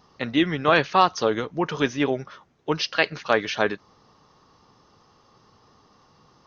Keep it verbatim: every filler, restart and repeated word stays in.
indem ihm neue Fahrzeuge, Motorisierung und Strecken freigeschaltet